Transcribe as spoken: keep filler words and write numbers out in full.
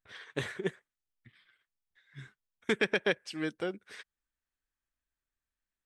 Tu m'étonnes.